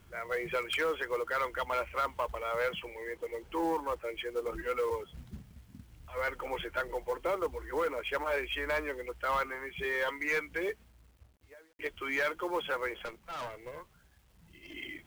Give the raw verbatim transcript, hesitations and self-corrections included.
la reinserción se colocaron cámaras trampa para ver su movimiento nocturno, están yendo los biólogos a ver cómo se están comportando, porque bueno, hacía más de cien años que no estaban en ese ambiente y había que estudiar cómo se reinsertaban, ¿no? Y